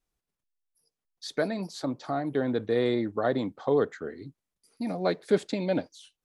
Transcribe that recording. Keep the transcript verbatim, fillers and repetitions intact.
spending some time during the day writing poetry, you know, like fifteen minutes,